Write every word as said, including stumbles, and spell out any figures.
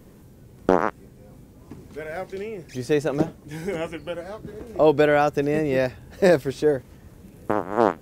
Better out than in. Did you say something? I said better out than in. Oh, better out than in? Yeah, for sure.